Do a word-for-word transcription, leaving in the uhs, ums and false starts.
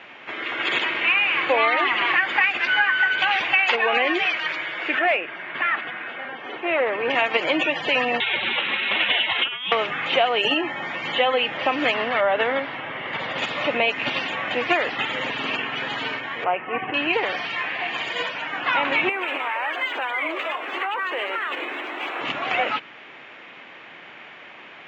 Four. The woman to great. Here we have an interesting of jelly, jelly something or other to make dessert, like you see here. And here we have some sausage.